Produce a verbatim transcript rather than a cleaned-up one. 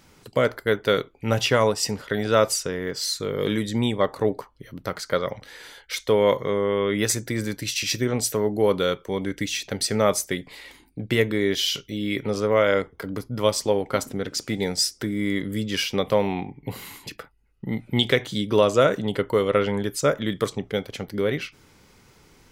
Наступает какое-то начало синхронизации с людьми вокруг, я бы так сказал, что э, если ты с две тысячи четырнадцатого года по две тысячи семнадцатый бегаешь и, называя как бы два слова customer experience, ты видишь на том, типа, никакие глаза и никакое выражение лица, и люди просто не понимают, о чем ты говоришь.